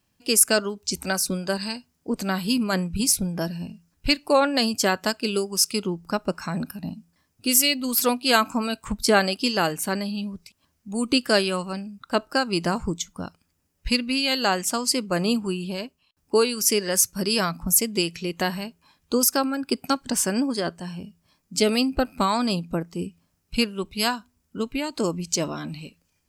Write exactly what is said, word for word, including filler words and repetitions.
कि इसका रूप जितना सुंदर है उतना ही मन भी सुंदर है। फिर कौन नहीं चाहता कि लोग उसके रूप का बखान करें। किसी दूसरों की आंखों में खुप जाने की लालसा नहीं होती। बूटी का यौवन कब का विदा हो चुका, फिर भी यह लालसा उसे बनी हुई है। कोई उसे रस भरी आंखों से देख लेता है तो उसका मन कितना प्रसन्न हो जाता है। जमीन पर पाँव नहीं पड़ते। फिर रुपया रुपया तो अभी जवान है।